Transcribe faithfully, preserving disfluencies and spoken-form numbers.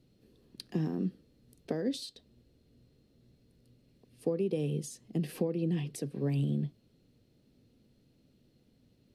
Um, first, forty days and forty nights of rain.